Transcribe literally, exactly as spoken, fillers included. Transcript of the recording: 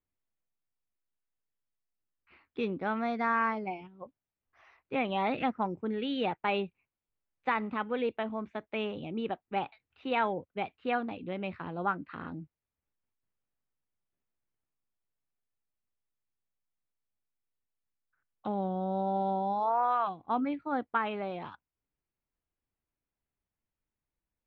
กลิ่นก็ไม่ได้แล้วอย่างเงี้ยอย่างของคุณลี่อ่ะไปจันทบุรีไปโฮมสเตย์อย่างเงี้ยมีแบบแวะเที่ยวแวะเที่ยวไหนด้วยไหมคะระหว่างทางอ๋ออ๋อไม่เคยไปเลยอ่ะ